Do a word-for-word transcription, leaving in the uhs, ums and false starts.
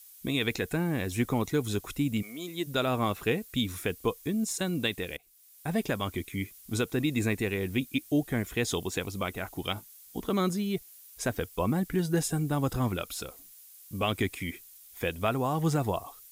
Mais avec le temps, à ce compte-là vous a coûté des milliers de dollars en frais, puis vous ne faites pas une scène d'intérêt. Avec la Banque Q, vous obtenez des intérêts élevés et aucun frais sur vos services bancaires courants. Autrement dit, ça fait pas mal plus de scènes dans votre enveloppe, ça. Banque Q, faites valoir vos avoirs.